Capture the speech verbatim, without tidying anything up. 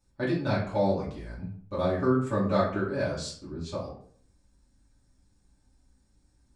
I did not call again, but I heard from Doctor S the result.